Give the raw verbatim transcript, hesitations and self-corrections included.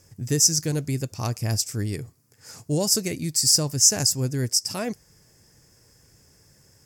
this is going to be the podcast for you. We'll also get you to self-assess whether it's time